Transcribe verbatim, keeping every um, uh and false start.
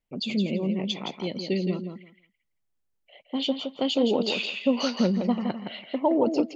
就是没有奶茶店，所以呢，但是但是我就是又很懒，然后我就